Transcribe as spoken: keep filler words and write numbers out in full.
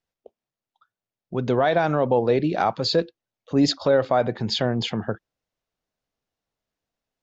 Would the Right Honourable lady opposite please clarify the concerns from her